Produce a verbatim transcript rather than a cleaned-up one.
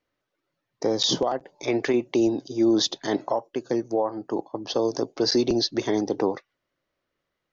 The SWAT entry team used an optical wand to observe the proceedings behind the door.